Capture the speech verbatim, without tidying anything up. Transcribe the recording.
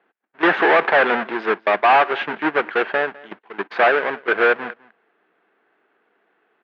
Wir verurteilen diese barbarischen Übergriffe, die Polizei und Behörden